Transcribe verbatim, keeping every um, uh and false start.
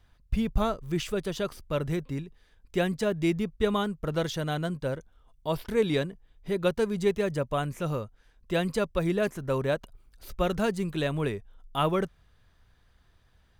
FIFA विश्वचषक स्पर्धेतील त्यांच्या देदीप्यमान प्रदर्शनानंतर ऑस्ट्रेलियन हे गतविजेत्या जपानसह त्यांच्या पहिल्याच दौऱ्यात स्पर्धा जिंकल्यामुळे आवड